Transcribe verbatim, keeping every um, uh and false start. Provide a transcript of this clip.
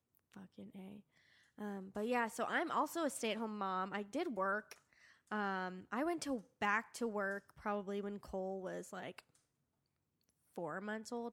Fucking A. Um, but yeah, so I'm also a stay-at-home mom. I did work. Um, I went to back to work probably when Cole was like four months old.